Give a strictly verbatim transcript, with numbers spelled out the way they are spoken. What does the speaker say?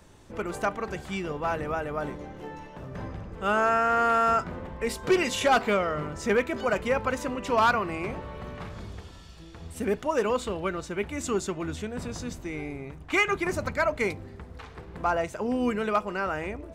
Pero está protegido, vale, vale, vale. Ah, Spirit Shocker. Se ve que por aquí aparece mucho Aron, eh. Se ve poderoso. Bueno, se ve que sus evoluciones es este... ¿Qué? ¿No quieres atacar o qué? Vale, ahí está. Uy, no le bajo nada, eh.